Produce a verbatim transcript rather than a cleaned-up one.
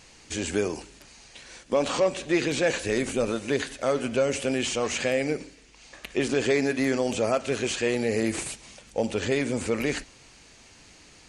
Jezus wil. Want God die gezegd heeft dat het licht uit de duisternis zou schijnen, is degene die in onze harten geschenen heeft om te geven verlicht